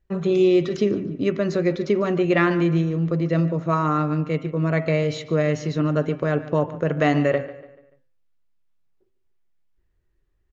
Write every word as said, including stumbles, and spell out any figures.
Tutti, tutti- io penso che tutti quanti i grandi di un po' di tempo fa, anche tipo Marrakesh, que- si sono dati poi al pop per vendere.